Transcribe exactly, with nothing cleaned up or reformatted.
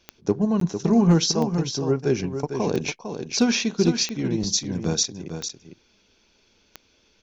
The woman the threw woman herself threw into revision, revision for, college, for college, so she could so experience she could university. university.